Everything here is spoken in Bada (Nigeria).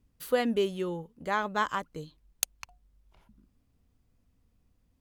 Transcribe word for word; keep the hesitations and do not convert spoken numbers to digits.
Fuembeyo garba ate.